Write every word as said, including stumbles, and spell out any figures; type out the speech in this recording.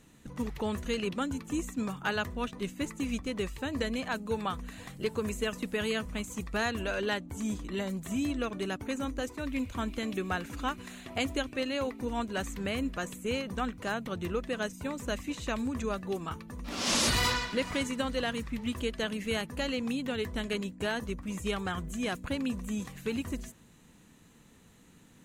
pour contrer les banditismes à l'approche des festivités de fin d'année à Goma. Le commissaire supérieur principal l'a dit lundi lors de la présentation d'une trentaine de malfrats interpellés au courant de la semaine passée dans le cadre de l'opération Safi Chamoudio à Goma. Le président de la République est arrivé à Kalemi dans le Tanganyika depuis hier mardi après-midi. Félix